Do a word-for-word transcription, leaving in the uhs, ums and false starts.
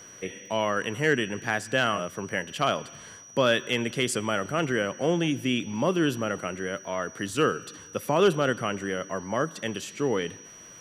are inherited and passed down from parent to child. But in the case of mitochondria, only the mother's mitochondria are preserved. The father's mitochondria are marked and destroyed